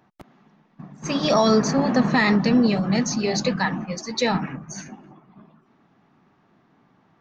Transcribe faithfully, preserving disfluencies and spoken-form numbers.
See also the phantom units used to confuse the Germans.